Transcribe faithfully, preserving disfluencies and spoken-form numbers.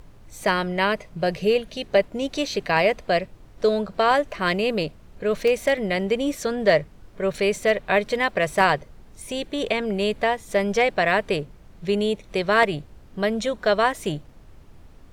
सामनाथ बघेल की पत्नी की शिकायत पर, तोंगपाल थाने में, प्रोफ़ेसर नंदिनी सुंदर, प्रोफ़ेसर अर्चना प्रसाद, सीपीएम नेता संजय पराते, विनीत तिवारी, मंजू कवासी,